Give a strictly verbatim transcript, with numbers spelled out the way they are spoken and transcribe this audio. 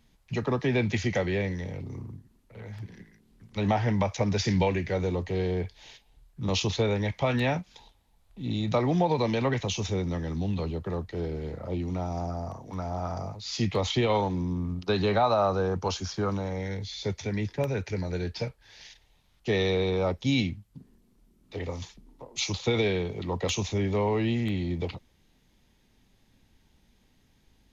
yo creo que identifica bien el, eh, una imagen bastante simbólica de lo que nos sucede en España y de algún modo también lo que está sucediendo en el mundo. Yo creo que hay una, una situación de llegada de posiciones extremistas de extrema derecha que aquí sucede lo que ha sucedido hoy y de